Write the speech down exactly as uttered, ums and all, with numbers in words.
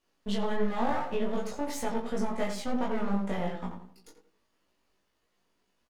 Environnement, il retrouve sa représentation parlementaire.